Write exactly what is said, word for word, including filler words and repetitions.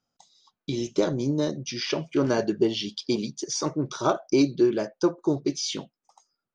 Il termine du championnat de Belgique élite sans contrat et de la Top Competition.